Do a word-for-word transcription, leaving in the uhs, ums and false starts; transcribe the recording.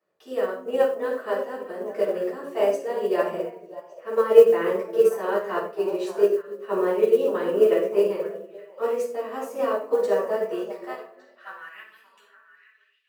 कि आपने अपना खाता बंद करने का फैसला लिया है। हमारे बैंक के साथ आपके रिश्ते हमारे लिए मायने रखते हैं और इस तरह से आपको जाता देखकर